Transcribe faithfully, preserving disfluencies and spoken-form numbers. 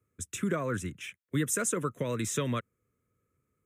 was two dollars each. We obsess over quality so much.